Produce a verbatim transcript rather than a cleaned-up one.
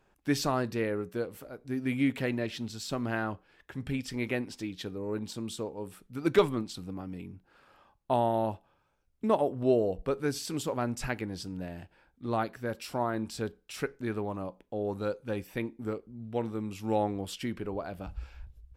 this idea of that the, the U K nations are somehow competing against each other, or in some sort of... The, the governments of them, I mean, are not at war, but there's some sort of antagonism there, like they're trying to trip the other one up, or that they think that one of them's wrong or stupid or whatever.